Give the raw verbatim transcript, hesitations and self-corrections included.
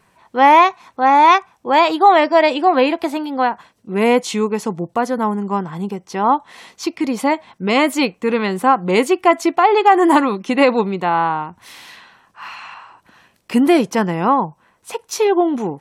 왜? 왜? 왜? 이건 왜 그래? 이건 왜 이렇게 생긴 거야? 왜 지옥에서 못 빠져나오는 건 아니겠죠? 시크릿의 매직 들으면서 매직같이 빨리 가는 하루 기대해봅니다. 근데 있잖아요. 색칠 공부,